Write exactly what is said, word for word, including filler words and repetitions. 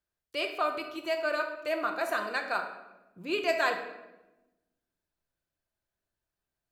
तेक फावटी कितें करप तें म्हाका सांगनाका. वीट येता.